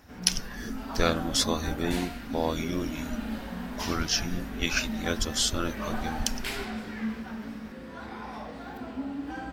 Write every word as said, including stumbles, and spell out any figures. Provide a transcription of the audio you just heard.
در مصاحبه‌ای با یوری کوروشین، یکی دیگر از جاسوسان کاگبه